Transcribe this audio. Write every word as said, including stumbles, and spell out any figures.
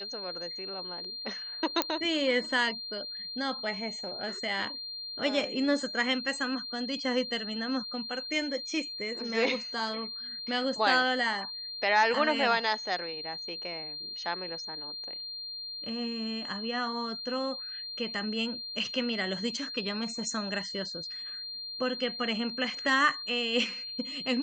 Eso por decirlo mal. Sí, exacto. No, pues eso, o sea, oye, y Ay, nosotras empezamos con dichos y terminamos compartiendo chistes. Me ha sí. gustado, me ha Bueno, gustado la, pero a algunos me ver, van a servir, así que ya me los anoté. eh, había otro que también, es que mira, los dichos que yo me sé son graciosos, porque por ejemplo está, eh, es